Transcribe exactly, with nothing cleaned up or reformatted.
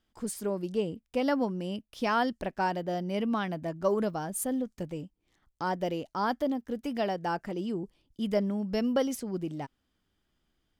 ಖುಸ್ರೋವಿಗೆ ಕೆಲವೊಮ್ಮೆ ಖ್ಯಾಲ್ ಪ್ರಕಾರದ ನಿರ್ಮಾಣದ ಗೌರವ ಸಲ್ಲುತ್ತದೆ, ಆದರೆ ಆತನ ಕೃತಿಗಳ ದಾಖಲೆಯು ಇದನ್ನು ಬೆಂಬಲಿಸುವುದಿಲ್ಲ.